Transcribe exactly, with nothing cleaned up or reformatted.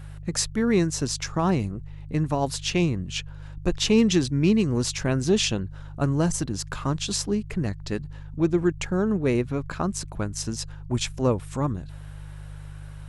Experience as trying involves change, but change is meaningless transition unless it is consciously connected with the return wave of consequences which flow from it.